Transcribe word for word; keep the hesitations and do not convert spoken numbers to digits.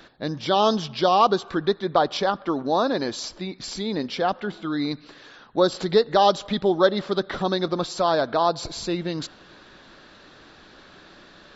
And John's job, as predicted by chapter one and as th- seen in chapter three, was to get God's people ready for the coming of the Messiah, God's saving